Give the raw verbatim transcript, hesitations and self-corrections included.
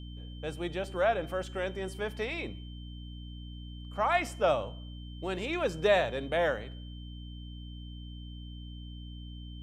as we just read in First Corinthians fifteen. Christ, though, when he was dead and buried,